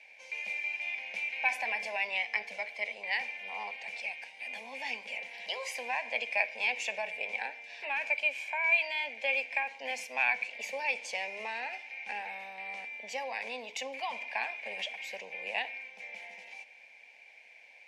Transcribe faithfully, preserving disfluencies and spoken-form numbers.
Pasta ma działanie antybakteryjne, no tak jak wiadomo węgiel. I usuwa delikatnie przebarwienia. Ma taki fajny, delikatny smak i słuchajcie, ma e, działanie niczym gąbka, ponieważ absorbuje